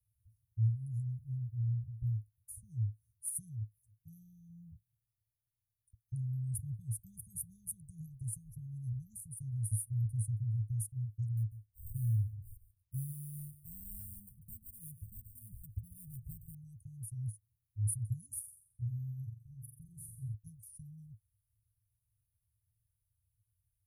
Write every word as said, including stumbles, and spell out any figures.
So, um, uh, small place. And of course, we also do have the Soultron one that Master Photos subscribe to, so you can get this one better. Um, and if you go to our Patreon supporter at patreon dot com slash awesomecast, uh, of course, a big shout out